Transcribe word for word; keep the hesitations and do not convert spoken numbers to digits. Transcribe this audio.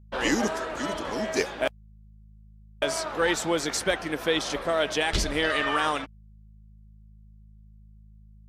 Beautiful, beautiful move there. As Grace was expecting to face Jakara Jackson here in round